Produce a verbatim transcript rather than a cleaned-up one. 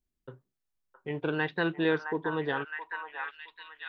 International players को तो मैं जानता हूँ।